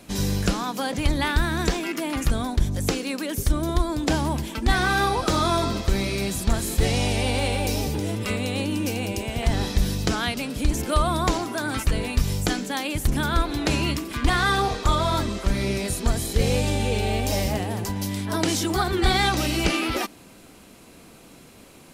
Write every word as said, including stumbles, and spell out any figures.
Covered in light and snow, the city will soon go. Now on Christmas Day, riding his golden sleigh, Santa is coming. Now on Christmas Day, I wish you a merry